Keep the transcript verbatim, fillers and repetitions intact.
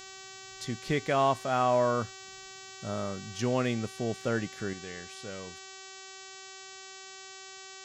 to kick off our uh, joining the full thirty crew there. So